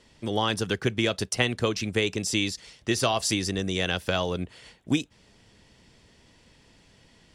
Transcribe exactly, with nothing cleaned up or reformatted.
the lines of there could be up to ten coaching vacancies this offseason in the N F L. And we